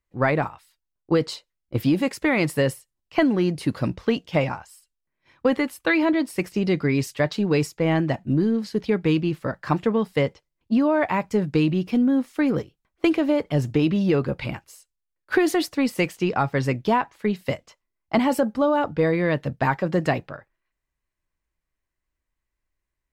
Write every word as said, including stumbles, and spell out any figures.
right off, which, if you've experienced this, can lead to complete chaos. With its three hundred sixty degree stretchy waistband that moves with your baby for a comfortable fit, your active baby can move freely. Think of it as baby yoga pants. Cruisers three sixty offers a gap-free fit and has a blowout barrier at the back of the diaper,